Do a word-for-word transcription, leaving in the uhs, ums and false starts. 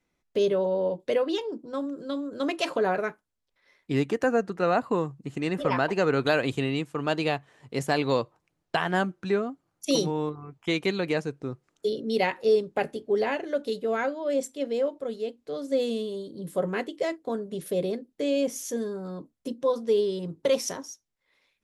pero, pero bien, no, no, no me quejo, la verdad. ¿Y de qué trata tu trabajo? Ingeniería Mira, informática, pero claro, ingeniería informática es algo tan amplio sí, como... ¿Qué, qué es lo que haces tú? sí, mira, en particular lo que yo hago es que veo proyectos de informática con diferentes eh, tipos de empresas